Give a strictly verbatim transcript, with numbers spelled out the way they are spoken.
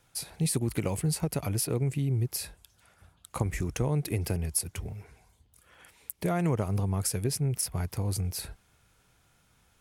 nicht so gut gelaufen ist, hatte alles irgendwie mit Computer und Internet zu tun. Der eine oder andere mag es ja wissen, zweitausendsechs